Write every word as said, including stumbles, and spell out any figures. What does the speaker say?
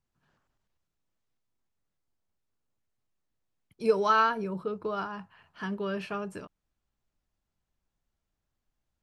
有啊，有喝过啊，韩国的烧酒。